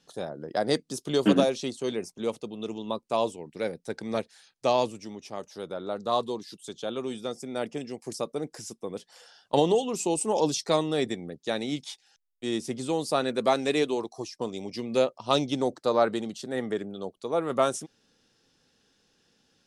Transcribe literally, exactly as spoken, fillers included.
değerli. Yani hep biz playoff'a dair şeyi söyleriz. Playoff'ta bunları bulmak daha zordur. Evet, takımlar daha az hücumu çarçur ederler. Daha doğru şut seçerler. O yüzden senin erken hücum fırsatların kısıtlanır. Ama ne olursa olsun o alışkanlığı edinmek. Yani ilk sekiz on saniyede ben nereye doğru koşmalıyım? Hücumda hangi noktalar benim için en verimli noktalar ve ben